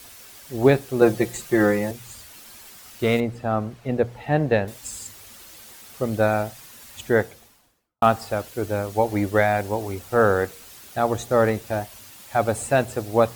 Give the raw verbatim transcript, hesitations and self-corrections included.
with lived experience, gaining some independence from the strict concept or the what we read, what we heard. Now we're starting to have a sense of what